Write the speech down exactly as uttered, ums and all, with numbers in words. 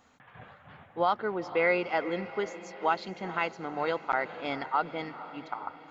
Walker was buried at Lindquist's Washington Heights Memorial Park in Ogden, Utah.